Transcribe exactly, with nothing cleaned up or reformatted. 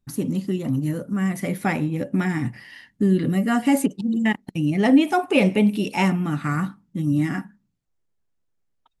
สิบนี่คืออย่างเยอะมากใช้ไฟเยอะมากเออหรือไม่ก็แค่สิบห้าอะไรอย่างเงี้ยแล้วนี่ต้องเปลี่ยนเป็นกี่แอมป์อะคะอย่างเงี้ย